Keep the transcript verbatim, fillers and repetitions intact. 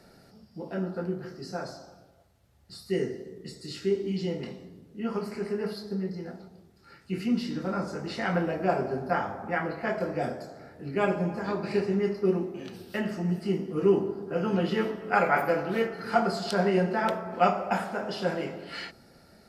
وأنا طبيب اختصاص أستاذ استشفائي جامعي ياخذ ثلاثة آلاف وستمائة دينار. كيف يمشي لفرنسا باش يعمل لاكارد نتاعو، يعمل كاتر جارد، الجارد نتاعو ب ثلاثمائة يورو، ألف ومئتين يورو، هذوما جاو أربع جاردوات، خلص الشهرية نتاعو وأخطأ الشهرية.